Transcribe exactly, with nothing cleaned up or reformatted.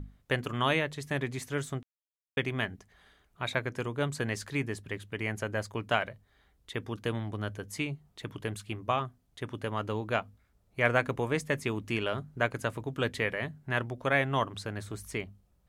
Pentru noi, aceste înregistrări sunt un experiment, așa că te rugăm să ne scrii despre experiența de ascultare, ce putem îmbunătăți, ce putem schimba, ce putem adăuga. Iar dacă povestea ți-e utilă, dacă ți-a făcut plăcere, ne-ar bucura enorm să ne susții.